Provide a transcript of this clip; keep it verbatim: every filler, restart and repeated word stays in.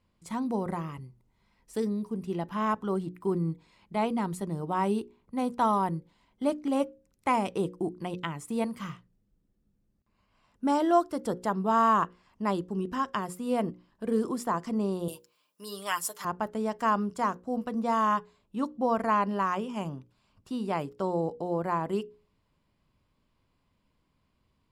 ช่างโบราณซึ่งคุณธีรภาพโลหิตกุลได้นำเสนอไว้ในตอนเล็กๆแต่เอกอุในอาเซียนค่ะแม้โลกจะจดจำว่าในภูมิภาคอาเซียนหรืออุษาคเนย์มีงานสถาปัตยกรรมจากภูมิปัญญายุคโบราณหลายแห่งที่ใหญ่โตโอราริก